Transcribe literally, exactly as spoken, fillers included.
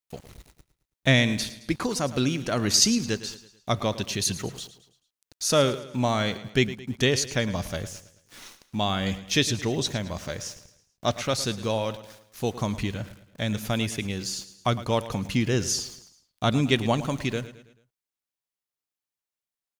for. And because I believed I received it, I got the chest of drawers. So my big desk came by faith. My chest of drawers came by faith. I trusted God for computer. And the funny thing is, I got computers. I didn't get one computer.